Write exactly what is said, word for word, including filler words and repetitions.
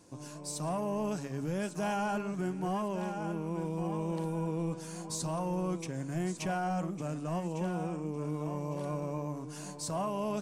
صاحب قلب ما ساکن کربلا، صاحب